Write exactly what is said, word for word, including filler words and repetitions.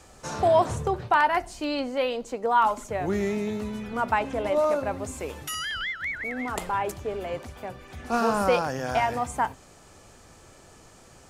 Posto Paraty, gente. Gláucia, uma bike elétrica pra você. Uma bike elétrica. Você ai, ai. é a nossa